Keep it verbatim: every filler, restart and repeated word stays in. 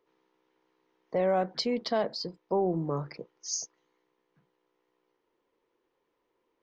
There are two types of bull markets.